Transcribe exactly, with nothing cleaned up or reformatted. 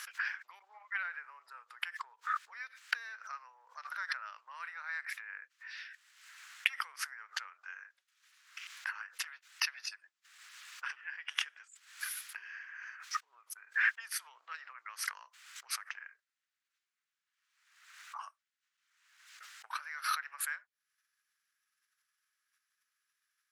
ごふんぐらいで飲んじゃうと結構お湯ってあの温かいから回りが早くて結構すぐ酔っちゃうんで、はい、ちびちびちび危険です。そうですね。いつも何飲みますか？お酒。あ、お金がかかりません？